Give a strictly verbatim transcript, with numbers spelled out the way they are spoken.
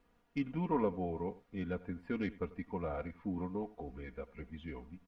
Il duro lavoro e l'attenzione ai particolari furono, come da previsioni